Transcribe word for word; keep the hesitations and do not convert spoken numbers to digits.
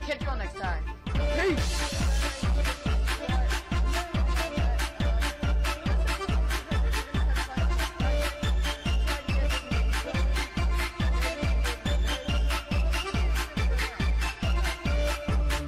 Catch you all next time. Peace!